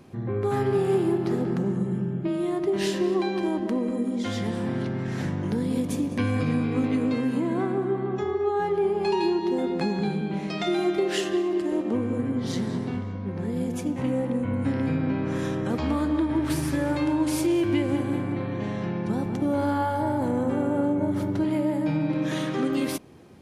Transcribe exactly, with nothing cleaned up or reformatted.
Болею тобой, я дышу тобой, жаль, но я тебя люблю, я болею тобой, я дышу тобой, жаль, но я тебя люблю, обманув саму себя, попала в плен.